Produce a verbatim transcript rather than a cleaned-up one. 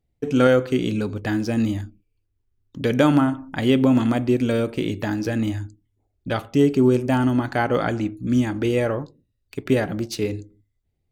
loyo ki i lobo Tanzania. Dodoma aye boma madit loyo ki i Tanzania, dok tye ki wel dano makato alip mia abiro ki pyera abicel.